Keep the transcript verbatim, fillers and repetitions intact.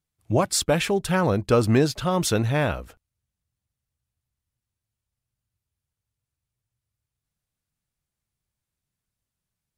What special talent does Miz Thompson have?